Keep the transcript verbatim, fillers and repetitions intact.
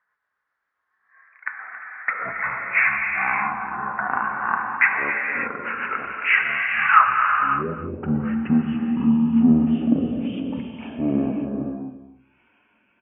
Durch das Elsass ausgetragen.